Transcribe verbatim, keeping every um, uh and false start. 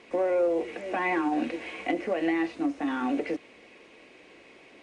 grew sound into a national sound because